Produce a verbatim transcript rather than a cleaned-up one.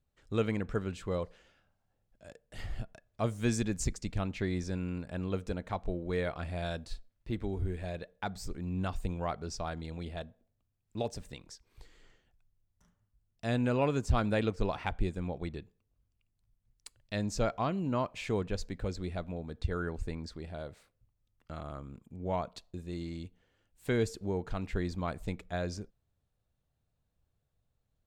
living in a privileged world. Uh, I've visited sixty countries and, and lived in a couple where I had people who had absolutely nothing right beside me, and we had lots of things. And a lot of the time they looked a lot happier than what we did. And so I'm not sure just because we have more material things we have, um, what the first world countries might think as